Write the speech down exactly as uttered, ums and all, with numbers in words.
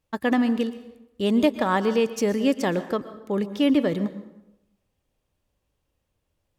ആക്കണമെങ്കിൽ എന്റെ കാലിലെ ചെറിയ ചളുക്കം പൊളിക്കേണ്ടി വരുമോ?